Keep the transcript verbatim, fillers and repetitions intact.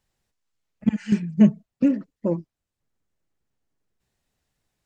そう